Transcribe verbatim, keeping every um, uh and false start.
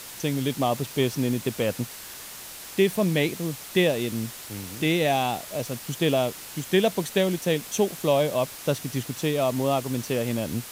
tingene lidt meget på spidsen ind i debatten. Det er formatet derinde. Mm-hmm. Det er, altså, du stiller, du stiller bogstaveligt talt to fløje op, der skal diskutere og modargumentere hinanden.